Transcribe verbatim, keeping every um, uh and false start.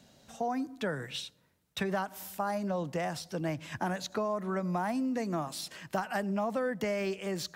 pointers to that final destiny. And it's God reminding us that another day is